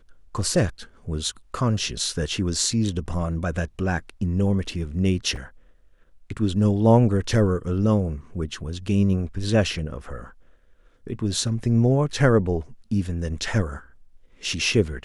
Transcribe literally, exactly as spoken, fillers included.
Cosette was conscious that she was seized upon by that black enormity of nature. It was no longer terror alone which was gaining possession of her. It was something more terrible even than terror. She shivered.